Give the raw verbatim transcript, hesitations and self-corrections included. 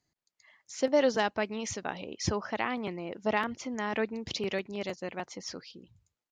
Severozápadní svahy jsou chráněny v rámci Národní přírodní rezervace Suchý.